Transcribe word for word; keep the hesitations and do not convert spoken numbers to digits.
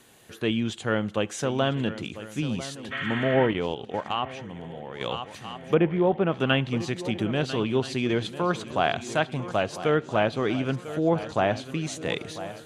They use terms like solemnity, feast, memorial, or optional memorial. But if you open up the nineteen sixty-two missal, you'll see there's first class, second class, third class, or even fourth class feast days.